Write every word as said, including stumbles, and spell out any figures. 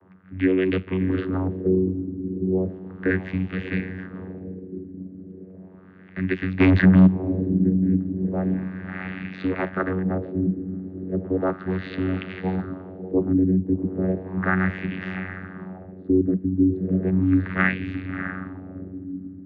Делай допоможе what thirteen percent. And this is going to be one. So after the enough, the product was sold for four hundred thirty-five Ghana cedis. So that is going to be the new price.